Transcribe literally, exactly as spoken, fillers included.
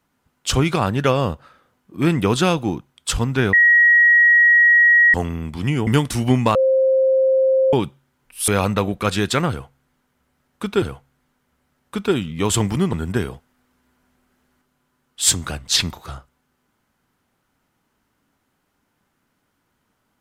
저희가 아니라 웬 여자하고 전데요. 정분이요. 명 두 분만 써야 한다고까지 했잖아요. 그때요. 그때 여성분은 없는데요. 순간 친구가